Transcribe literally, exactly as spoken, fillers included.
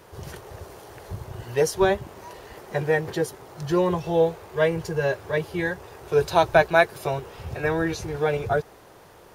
this way, and then just drilling a hole right into the right here for the talkback microphone, and then we're just gonna be running our